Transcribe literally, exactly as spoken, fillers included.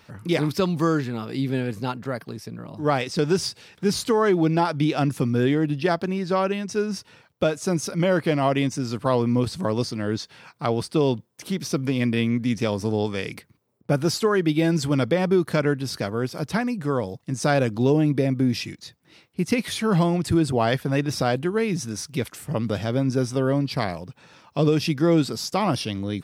Yeah. Some, some version of it, even if it's not directly Cinderella. Right. So this this story would not be unfamiliar to Japanese audiences, but since American audiences are probably most of our listeners, I will still keep some of the ending details a little vague. But the story begins when a bamboo cutter discovers a tiny girl inside a glowing bamboo shoot. He takes her home to his wife, and they decide to raise this gift from the heavens as their own child. Although she grows astonishingly